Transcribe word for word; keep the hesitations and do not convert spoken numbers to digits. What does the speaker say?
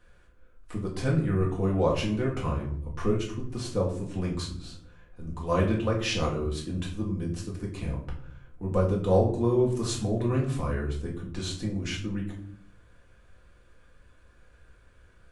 For the ten Iroquois, watching their time, approached with the stealth of lynxes, and glided like shadows into the midst of the camp, where by the dull glow of the smoldering fires they could distinguish the re-